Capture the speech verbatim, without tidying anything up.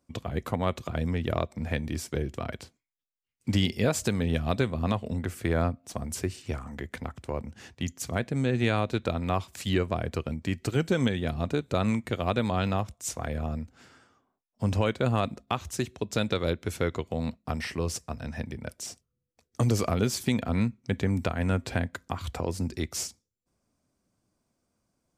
drei Komma drei Milliarden Handys weltweit. Die erste Milliarde war nach ungefähr zwanzig Jahren geknackt worden. Die zweite Milliarde dann nach vier weiteren. Die dritte Milliarde dann gerade mal nach zwei Jahren. Und heute hat achtzig Prozent der Weltbevölkerung Anschluss an ein Handynetz. Und das alles fing an mit dem Dynatec achttausend X.